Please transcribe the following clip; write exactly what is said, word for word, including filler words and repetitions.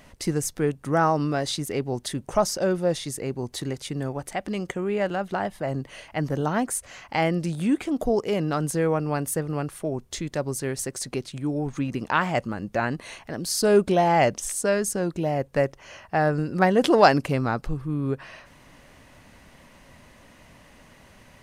to the spirit realm. Uh, she's able to cross over. She's able to let you know what's happening in career, love life, and, and the likes. And you can call in on zero one one, seven one four, two zero zero six to get your reading. I had mine done, and I'm so glad, so, so glad that um, my little one came up who...